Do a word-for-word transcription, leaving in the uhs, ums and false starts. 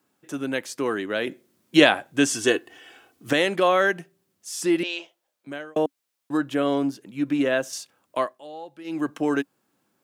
To the next story, right? Yeah, this is it. Vanguard, Citi, Merrill, Edward Jones, and U B S are all being reported